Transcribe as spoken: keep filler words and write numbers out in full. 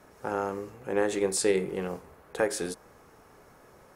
Um, and as you can see, you know, Texas